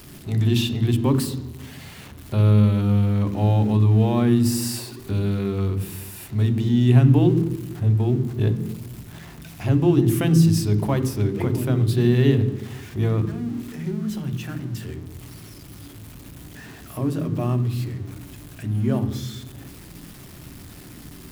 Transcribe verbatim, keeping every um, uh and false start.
English English books, uh, or otherwise uh, maybe handball. Handball, yeah. Handball in France is uh, quite uh, quite famous. Yeah, yeah, yeah. We are. Who, who was I chatting to? I was at a barbecue, and Jos